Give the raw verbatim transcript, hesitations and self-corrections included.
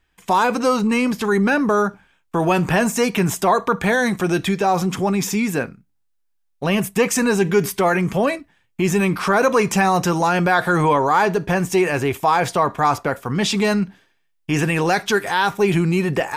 Five of those names to remember for when Penn State can start preparing for the two thousand twenty season. Lance Dixon is a good starting point. He's an incredibly talented linebacker who arrived at Penn State as a five-star prospect from Michigan. He's an electric athlete who needed to